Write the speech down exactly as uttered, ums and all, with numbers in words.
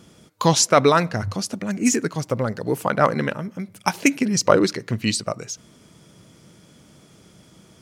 Costa Blanca. Costa Blanca. Is it the Costa Blanca? We'll find out in a minute. I'm, I'm, I think it is, but I always get confused about this.